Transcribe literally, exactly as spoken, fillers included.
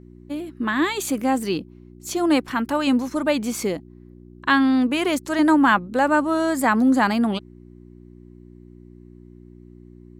मा एसे गाज्रि, सेवनाय फानथाव एम्बुफोर बायदिसो! आं बे रेस्टुरेन्टाव माब्लाबाबो जामुं जानाय नंला।